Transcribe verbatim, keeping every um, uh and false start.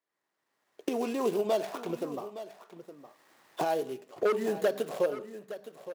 يوليو هما الحق مثلنا هاي ليك قولي انت تدخل